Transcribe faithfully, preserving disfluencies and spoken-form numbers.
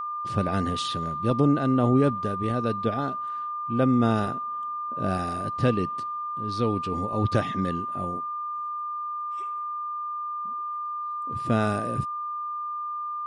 غفل عنها الشباب. يظن أنه يبدأ بهذا الدعاء لما تلد زوجه أو تحمل أو ف